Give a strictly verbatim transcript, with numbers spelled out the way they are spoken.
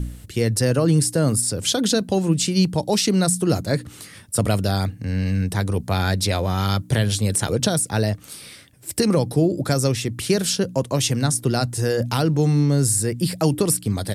Piecy Rolling Stones wszakże powrócili po osiemnastu latach. Co prawda mm, ta grupa działa prężnie cały czas, ale w tym roku ukazał się pierwszy od osiemnastu lat album z ich autorskim materiałem.